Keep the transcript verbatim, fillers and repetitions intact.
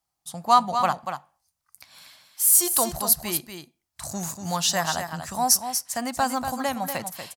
son coin. Bon, voilà. voilà. Si ton si prospect, prospect trouve moins cher à la concurrence, ça n'est pas un problème en fait.